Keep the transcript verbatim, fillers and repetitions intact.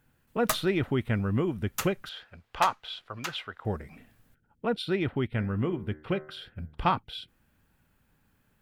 Let's see if we can remove the clicks and pops from this recording. Let's see if we can remove the clicks and pops.